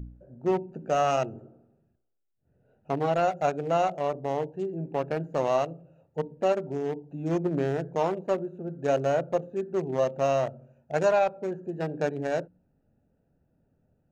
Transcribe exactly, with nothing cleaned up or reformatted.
गुप्त काल। हमारा अगला और बहुत ही इम्पोर्टेंट सवाल, उत्तर गुप्त युग में कौन सा विश्वविद्यालय प्रसिद्ध हुआ था? अगर आपको इसकी जानकारी है